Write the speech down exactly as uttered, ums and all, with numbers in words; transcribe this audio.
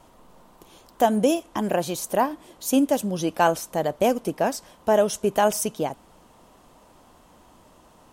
També enregistrà cintes musicals terapèutiques per a hospitals psiquiàtrics.